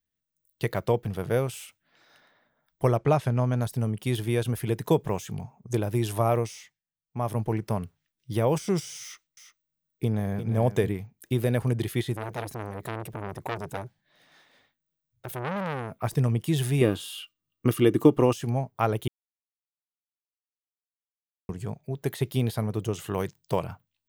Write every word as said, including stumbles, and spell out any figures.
Και κατόπιν βεβαίως πολλαπλά φαινόμενα αστυνομικής βίας με φιλετικό πρόσημο, δηλαδή εις βάρος μαύρων πολιτών. Για όσους είναι, είναι νεότεροι ή δεν έχουν εντρυφήσει ιδιαίτερα στην αμερικάνικη πραγματικότητα, τα φαινόμενα αστυνομικής βίας με φιλετικό πρόσημο, αλλά και ούτε ξεκίνησαν με τον Τζορτζ Φλόιντ τώρα.